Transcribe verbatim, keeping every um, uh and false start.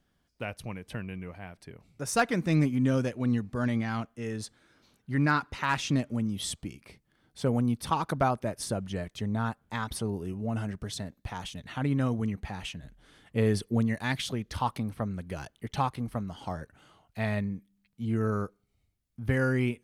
that's when it turned into a have to. The second thing that you know that when you're burning out is you're not passionate when you speak. So when you talk about that subject, you're not absolutely one hundred percent passionate. How do you know when you're passionate? Is when you're actually talking from the gut. You're talking from the heart, and you're very